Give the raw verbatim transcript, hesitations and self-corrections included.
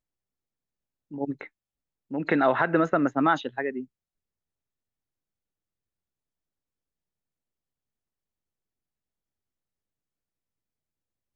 ممكن. ممكن او حد مثلا ما سمعش الحاجه دي.